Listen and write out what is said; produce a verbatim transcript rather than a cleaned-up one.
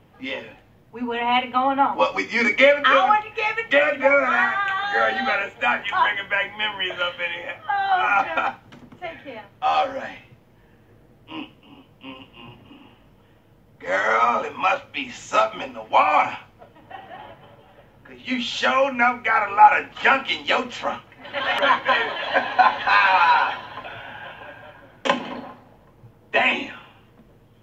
Yeah. We would have had it going on. What, you'd have gave it to I would have gave it to you. Girl, you better stop. You're bringing back memories up in here. Oh, no. Take care. All right. Mm, mm, mm, mm, mm. Girl, it must be something in the water. Because you sure enough got a lot of junk in your trunk. Right, baby. Damn.